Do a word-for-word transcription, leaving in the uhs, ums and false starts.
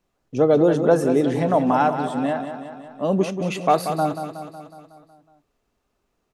jogadores brasileiros renomados, né? Ambos com espaço na,